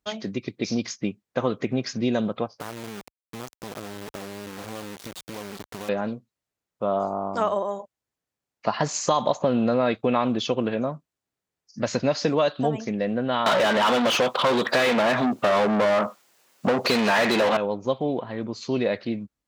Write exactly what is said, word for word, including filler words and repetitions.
مش بتديك التكنيكس دي، تاخد التكنيكس دي لما تروح تتعلم ماستر او او اللي هو البي اتش دي او الدكتوراه يعني. ف اه اه اه فحاسس صعب اصلا ان انا يكون عندي شغل هنا، بس في نفس الوقت تمام. ممكن لان انا يعني عامل مشروع التخرج بتاعي معاهم، فهم ممكن عادي لو هيوظفوا هيبصوا لي اكيد